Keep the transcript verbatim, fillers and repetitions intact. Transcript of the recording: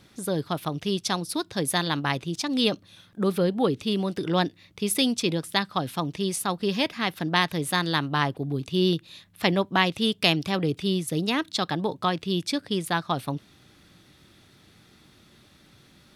rời khỏi phòng thi trong suốt thời gian làm bài thi trắc nghiệm. Đối với buổi thi môn tự luận, thí sinh chỉ được ra khỏi phòng thi sau khi hết hai phần ba thời gian làm bài của buổi thi, phải nộp bài thi kèm theo đề thi, giấy nháp cho cán bộ coi thi trước khi ra khỏi phòng thi.